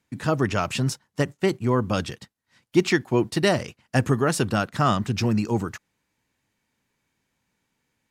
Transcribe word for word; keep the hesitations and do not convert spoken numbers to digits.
coverage options that fit your budget. Get your quote today at Progressive dot com to join the over